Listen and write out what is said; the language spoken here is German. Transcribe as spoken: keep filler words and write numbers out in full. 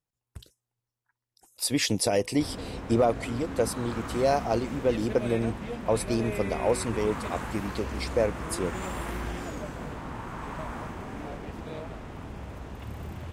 Zwischenzeitlich evakuiert das Militär alle Überlebenden aus dem von der Außenwelt abgeriegelten Sperrbezirk.